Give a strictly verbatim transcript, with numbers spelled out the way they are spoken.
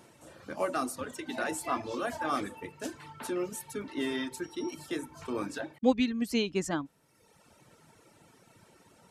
Ve oradan sonra Tekirdağ İstanbul olarak devam etmekte. Turumuz tüm e, Türkiye'yi iki kez dolanacak. Mobil müzeyi gezen